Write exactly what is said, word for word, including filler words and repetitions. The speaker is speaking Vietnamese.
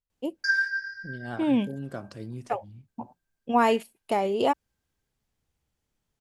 Yeah, anh Ừm, cũng cảm thấy như thế. kiểu, ngoài cái, a